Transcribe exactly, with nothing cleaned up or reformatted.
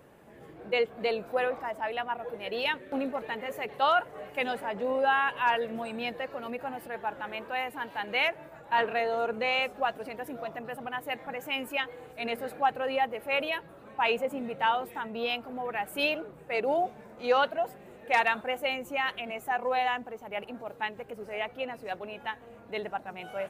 Del, del cuero del calzado y la marroquinería, un importante sector que nos ayuda al movimiento económico de nuestro departamento de Santander. Alrededor de cuatrocientas cincuenta empresas van a hacer presencia en estos cuatro días de feria. Países invitados también como Brasil, Perú y otros que harán presencia en esta rueda empresarial importante que sucede aquí en la ciudad bonita del departamento de Santander.